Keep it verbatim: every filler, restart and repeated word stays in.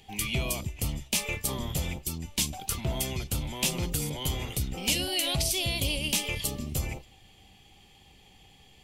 New York. Uh, come on, come on, come on. New York City.